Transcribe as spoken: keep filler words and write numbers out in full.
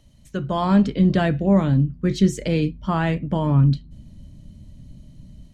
the bond in diboron, which is a pi bond.